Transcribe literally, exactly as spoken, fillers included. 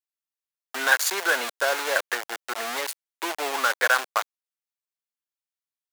Nacido en Italia, desde su niñez tuvo una gran pasión